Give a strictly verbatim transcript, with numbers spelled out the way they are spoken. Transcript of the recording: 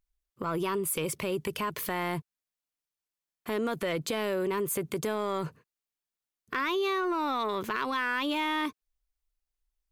while Jancis paid the cab fare. Her mother, Joan, answered the door. "Hiya, love, how are ya?"